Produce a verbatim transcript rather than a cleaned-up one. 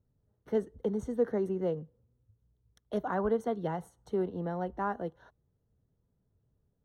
Because, and this is the crazy thing, if I would have said yes to an email like that, like,